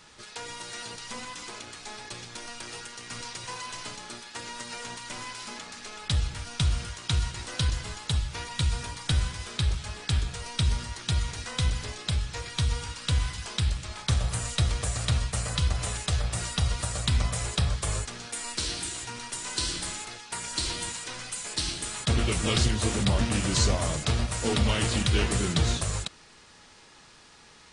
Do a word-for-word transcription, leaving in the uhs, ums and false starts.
The blessings of the Marquis de Sade, almighty dividends.